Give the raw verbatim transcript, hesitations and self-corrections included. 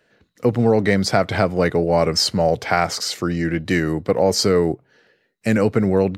open world games have to have like a lot of small tasks for you to do, but also an open world